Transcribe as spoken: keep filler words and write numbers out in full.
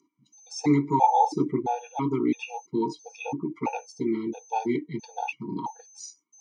Singapore also provided other retail ports with local products demanded by the international markets.